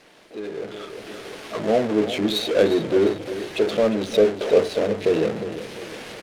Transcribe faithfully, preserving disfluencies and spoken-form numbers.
Mont Brutus, allée deux, quatre-vingt-dix-sept, trois cents Cayenne